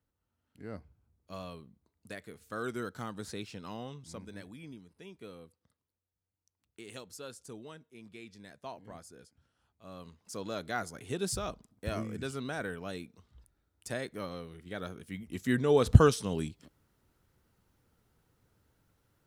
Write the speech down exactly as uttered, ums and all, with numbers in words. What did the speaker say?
Yeah. Uh, that could further a conversation on something mm-hmm. that we didn't even think of. It helps us to, one, engage in that thought yeah. process. Um, so, look, guys, like, hit us up. Yeah, it doesn't matter. Like, tag. Uh, if you gotta, if you if you know us personally,